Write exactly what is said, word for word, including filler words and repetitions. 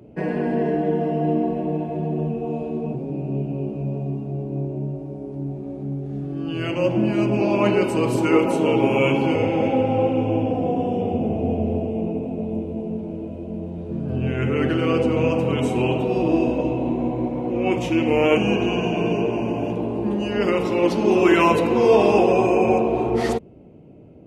Не хожу я в то,